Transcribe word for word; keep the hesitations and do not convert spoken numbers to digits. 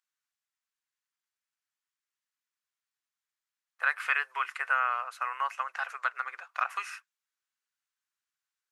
تراك في ريد بول كده صالونات، لو انت عارف البرنامج ده، متعرفوش؟